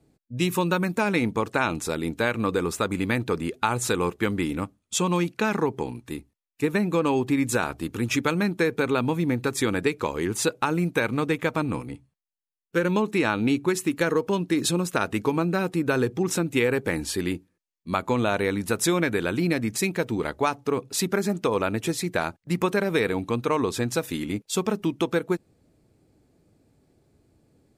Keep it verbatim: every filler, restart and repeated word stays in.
Di fondamentale importanza all'interno dello stabilimento di Arcelor Piombino sono i carroponti, che vengono utilizzati principalmente per la movimentazione dei coils all'interno dei capannoni. Per molti anni questi carroponti sono stati comandati dalle pulsantiere pensili, ma con la realizzazione della linea di zincatura quattro si presentò la necessità di poter avere un controllo senza fili, soprattutto per questo.